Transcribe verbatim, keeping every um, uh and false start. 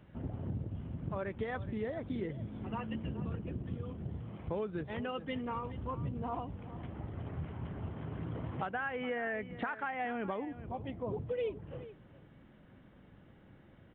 और ये के एफ सी है या की है? And open now, open now. अदा ये छा खाया है भाऊ? कुकड़ी।